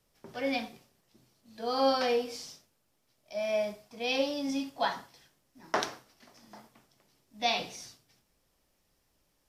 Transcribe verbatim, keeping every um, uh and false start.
Por exemplo, dois, é, três e quatro. Não. dez.